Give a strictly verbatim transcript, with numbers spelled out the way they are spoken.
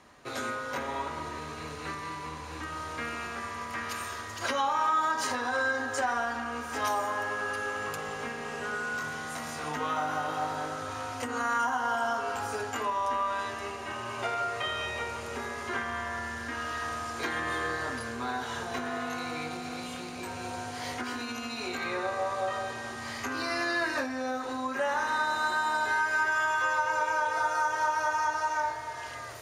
ขอเชิญจันทร์ส่องสว่างกลางสกลเอื้อมมาให้พี่ยอมเยื่ออุรา